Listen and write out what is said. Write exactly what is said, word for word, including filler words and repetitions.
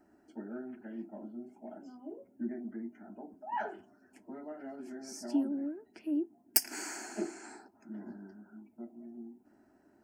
Twitter, Penny Poses, class. No. You're getting big trouble. What about I was doing the Steel work tape.